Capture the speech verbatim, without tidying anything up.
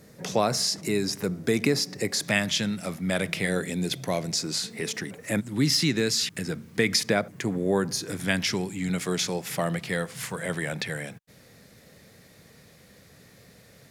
Plus is the biggest expansion of Medicare in this province's history. And we see this as a big step towards eventual universal pharmacare for every Ontarian.